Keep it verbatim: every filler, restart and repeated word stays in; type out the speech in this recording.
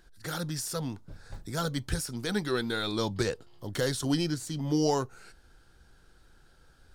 There's got to be some, you got to be piss and vinegar in there a little bit, okay? So we need to see more